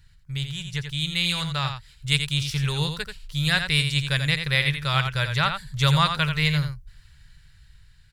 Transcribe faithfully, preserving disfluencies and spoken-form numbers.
मिगी यकीन नेईं औंदा जे किश लोक कि'यां तेजी कन्नै क्रैडिट कार्ड कर्जा जमा करदे न।